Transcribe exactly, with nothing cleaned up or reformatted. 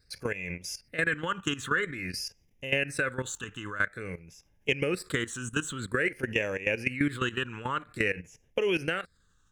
screams, and in one case rabies, and several sticky raccoons. In most cases, this was great for Gary, as he usually didn't want kids, but it was not